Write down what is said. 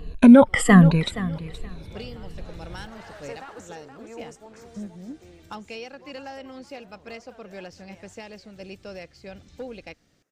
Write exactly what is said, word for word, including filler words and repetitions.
A knock sounded. Aunque ella retire la denuncia, él va preso por violación especial, es un delito de acción pública.